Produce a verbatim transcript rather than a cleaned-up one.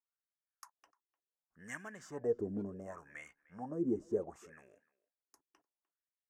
Nyama nĩ ciendetwo mũno nĩ arũme, mũno iria cia gũcinwo.